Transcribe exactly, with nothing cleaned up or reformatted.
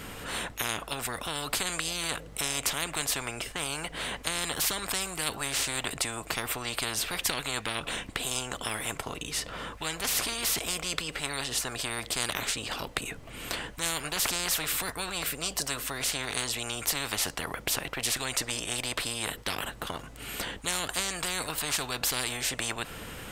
uh, overall can be a time-consuming thing and something that we should do carefully because we're talking about paying our employees. Well, in this case, A D P payroll system here can actually help you. Now, in this case, we what we need to do first here is we need to visit their website, which is going to be A D P dot com. Now, in their official website, you should be able